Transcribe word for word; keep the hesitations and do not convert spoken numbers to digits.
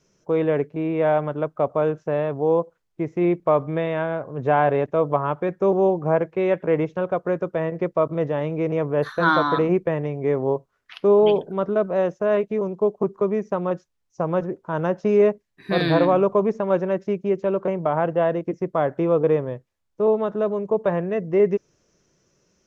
कोई लड़की या मतलब कपल्स है वो किसी पब में या जा रहे हैं, तो वहां पे तो वो घर के या ट्रेडिशनल कपड़े तो पहन के पब में जाएंगे नहीं, अब वेस्टर्न कपड़े हाँ ही पहनेंगे वो। तो बिल्कुल। मतलब ऐसा है कि उनको खुद को भी समझ समझ आना चाहिए, और घर हम्म। वालों को भी समझना चाहिए कि ये चलो कहीं बाहर जा रही किसी पार्टी वगैरह में, तो मतलब उनको पहनने दे